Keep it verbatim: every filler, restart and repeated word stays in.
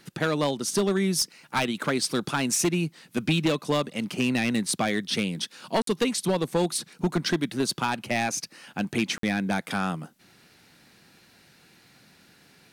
Parallel Distilleries, I D Chrysler Pine City, the B-Dale Club, and Canine Inspired Change. Also, thanks to all the folks who contribute to this podcast on patreon dot com.